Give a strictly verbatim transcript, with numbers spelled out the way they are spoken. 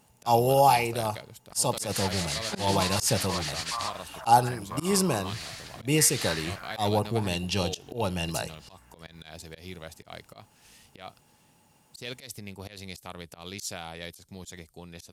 a wider subset of women, or a wider set of women. And these men basically are what women judge all men by. Ja se vie hirveästi aikaa. Ja selkeästi niin kuin Helsingissä tarvitaan lisää, ja itse asiassa muissakin kunnissa